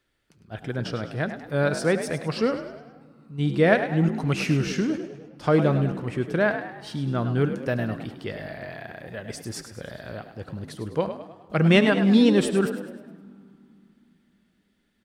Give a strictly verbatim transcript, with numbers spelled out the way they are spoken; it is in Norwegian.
Merkelig, den skjønner jeg ikke helt. Uh, Sveits en komma sju, Niger null komma tjuesju, Thailand null komma tjuetre, Kina null, den er nok ikke realistisk, for ja, det kan man ikke stole på. Armenia minus null